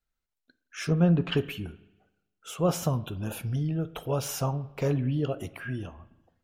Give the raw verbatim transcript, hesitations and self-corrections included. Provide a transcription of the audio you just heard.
Chemin de Crépieux, soixante-neuf mille trois cents Caluire-et-Cuire